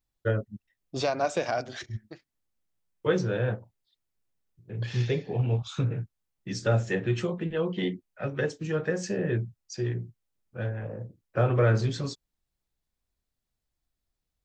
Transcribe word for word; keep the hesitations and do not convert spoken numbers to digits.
É. Já nasce errado. Pois é, não tem como isso dar certo. Eu tinha uma opinião que as bets podiam até ser, ser é, tá no Brasil, se elas